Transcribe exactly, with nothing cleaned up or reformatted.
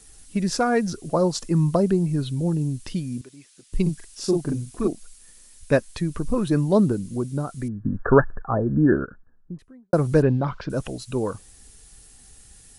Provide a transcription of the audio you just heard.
He decides, whilst imbibing his morning tea beneath the pink silken quilt, that to propose in London would not be the correct idea. He springs out of bed and knocks at Ethel's door.